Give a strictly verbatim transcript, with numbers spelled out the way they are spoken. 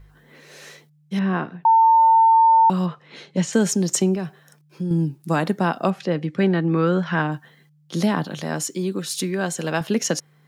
Ja, og jeg sidder sådan og tænker, hmm, hvor er det bare ofte, at vi på en eller anden måde har lært at lade os ego styre os, eller i hvert fald ikke så